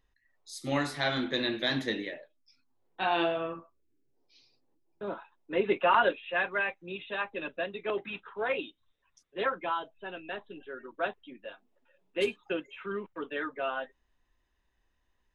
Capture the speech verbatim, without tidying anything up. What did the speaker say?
S'mores haven't been invented yet. Oh. Uh, may the God of Shadrach, Meshach, and Abednego be praised. Their God sent a messenger to rescue them. They stood true for their God.